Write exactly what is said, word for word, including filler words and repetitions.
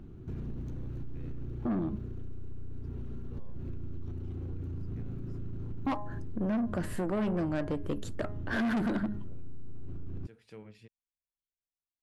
うん。あ、なんかすごいのが出てきた。めちゃくちゃ美味しい。